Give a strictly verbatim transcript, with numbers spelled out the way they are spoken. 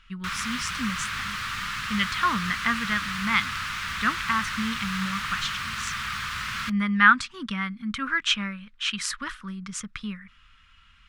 you will cease to miss them, in a tone that evidently meant, don't ask me any more questions. And then mounting again into her chariot, she swiftly disappeared.